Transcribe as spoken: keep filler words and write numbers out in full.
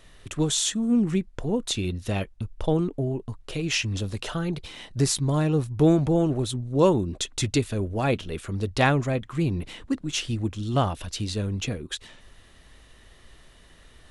It was soon reported that upon all occasions of the kind, the smile of Bon-Bon was wont to differ widely from the downright grin with which he would laugh at his own jokes.